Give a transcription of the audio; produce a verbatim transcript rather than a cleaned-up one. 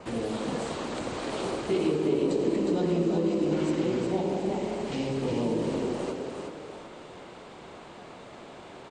で、えー、ちょっと別の変更できますけれども、えーと